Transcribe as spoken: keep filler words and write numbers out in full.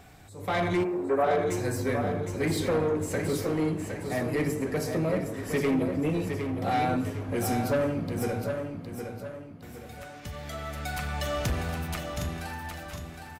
So finally, the virus has been restored successfully, and here is the customer sitting with me and is enjoying the